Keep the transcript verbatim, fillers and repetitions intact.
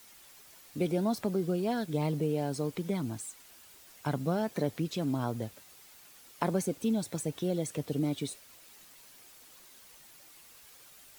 Bet dienos pabaigoje gelbėja zolpidemas, arba trapyčia Malbek, arba septynios pasakėlės keturmečius